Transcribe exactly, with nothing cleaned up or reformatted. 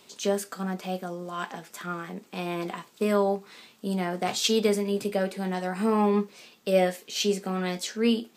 just gonna take a lot of time. And I feel, you know, that she doesn't need to go to another home if she's gonna treat